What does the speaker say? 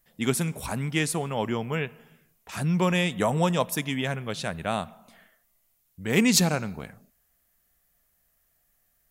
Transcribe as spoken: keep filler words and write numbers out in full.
이것은 관계에서 오는 어려움을 단번에 영원히 없애기 위해 하는 것이 아니라 매니지하라는 거예요.